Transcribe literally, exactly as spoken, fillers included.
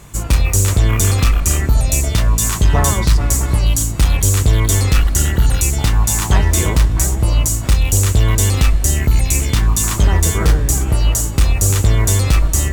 Clouds. I feel like a bird.